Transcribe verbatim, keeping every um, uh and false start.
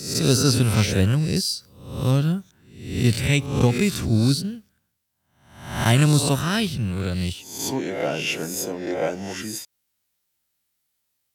was das für eine Verschwendung ist, oder? Ihr trägt doppelt Hosen? Eine muss doch reichen, oder nicht? So egal, Schwänze und die beiden Muschis.